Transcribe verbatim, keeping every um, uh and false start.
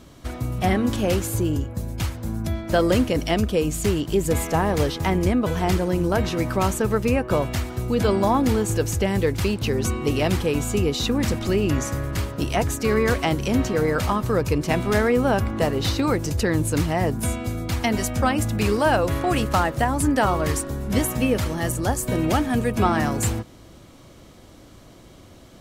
M K C. The Lincoln M K C is a stylish and nimble-handling luxury crossover vehicle. With a long list of standard features, the M K C is sure to please. The exterior and interior offer a contemporary look that is sure to turn some heads, and is priced below forty-five thousand dollars. This vehicle has less than one hundred miles.